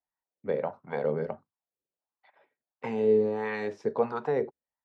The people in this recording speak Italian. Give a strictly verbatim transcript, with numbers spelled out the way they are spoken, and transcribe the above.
Vero, vero, vero. Ehm, secondo te